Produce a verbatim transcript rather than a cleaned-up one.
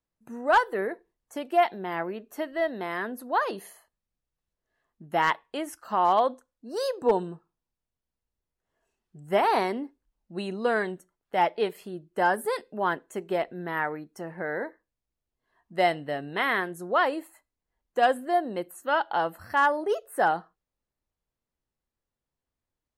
brother to get married to the man's wife. That is called yibum. Then we learned that if he doesn't want to get married to her, then the man's wife does the mitzvah of chalitza.